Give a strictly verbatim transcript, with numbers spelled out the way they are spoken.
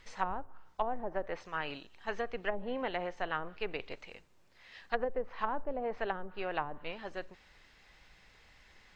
इसहाक और हज़रत इस्माइल हज़रत इब्राहीम अलैहिस्सलाम के बेटे थे। हज़रत इसहाक अलैहिस्सलाम की औलाद में हज़रत